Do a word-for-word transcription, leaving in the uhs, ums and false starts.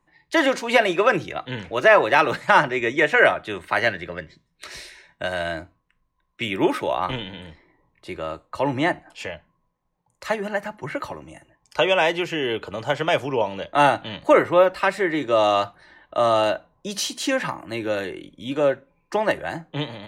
这就出现了一个问题了。嗯，我在我家楼下这个夜市啊，就发现了这个问题。呃，比如说啊，嗯嗯，这个烤冷面是，它原来它不是烤冷面的，它原来就是可能它是卖服装的，嗯嗯，或者说它是这个呃一汽汽车厂那个一个装载员，嗯嗯